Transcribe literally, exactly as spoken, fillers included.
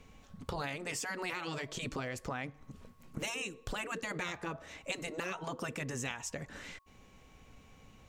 playing. They certainly had all their key players playing. They played with their backup and did not look like a disaster.